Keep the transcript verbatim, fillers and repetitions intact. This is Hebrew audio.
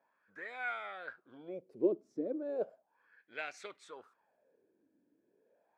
יודע לטבות צמח, לעשות סוף.